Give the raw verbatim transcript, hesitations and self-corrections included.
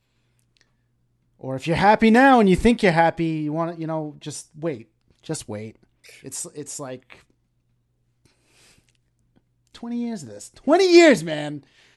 Or if you're happy now and you think you're happy, you want to, you know, just wait. Just wait. It's it's like twenty years of this. twenty years, man.